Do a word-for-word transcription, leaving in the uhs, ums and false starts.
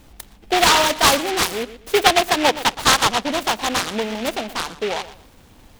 กูจะเอาใจที่ไหนที่จะไปสงบศรัทธากับพระพุทธศาสนามึงมึงไม่สงสารตัว